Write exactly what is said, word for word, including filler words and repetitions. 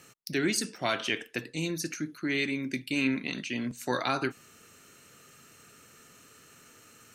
There is a project that aims at recreating the game engine for other